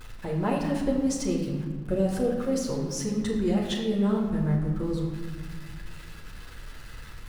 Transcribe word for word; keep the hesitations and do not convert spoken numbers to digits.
I might have been mistaken, but I thought Crystal seemed to be actually alarmed by my proposal.